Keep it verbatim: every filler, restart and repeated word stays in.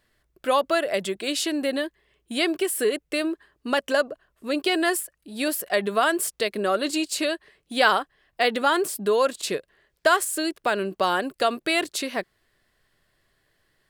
Proper education دِنہٕ ییٚمہِ کہِ سۭتۍ تِم مطلب وٕنکٮ۪نس یُس ایڈوانس ٹیکنالوجی چھِ یا ایڈوانس دور چھِ تس سۭتۍ پنُن پان کمپیر چھِ ہٮ۪کان۔